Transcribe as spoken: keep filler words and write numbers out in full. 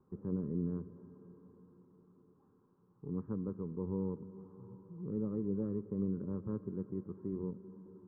ثناء الناس ومحبة الظهور وإلى غير ذلك من الآفات التي تصيب